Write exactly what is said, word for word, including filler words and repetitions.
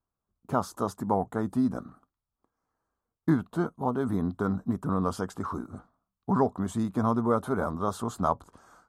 kastas tillbaka i tiden. Ute var det vintern nittonhundrasextiosju och rockmusiken hade börjat förändras så snabbt